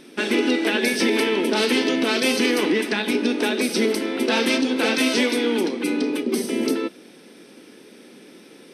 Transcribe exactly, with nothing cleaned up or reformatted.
Tá lindo, tá lindinho, tá lindo, tá lindinho, e tá lindo, tá lindinho, tá lindo, tá lindinho.